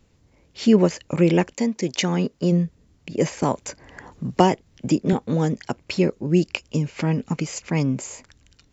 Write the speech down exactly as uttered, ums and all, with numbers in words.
he was reluctant to join in the assault but did not want appear weak in front of his friends